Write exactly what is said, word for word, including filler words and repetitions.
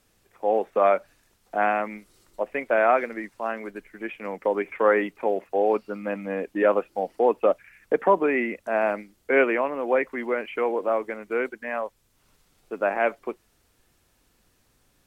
tall. So um, I think they are going to be playing with the traditional probably three tall forwards and then the, the other small forwards. So they're probably um, early on in the week we weren't sure what they were going to do, but now that they have put